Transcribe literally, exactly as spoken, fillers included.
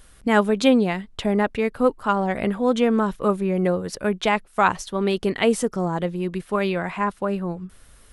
Now, Virginia, turn up your coat collar and hold your muff over your nose, or Jack Frost will make an icicle out of you before you are halfway home.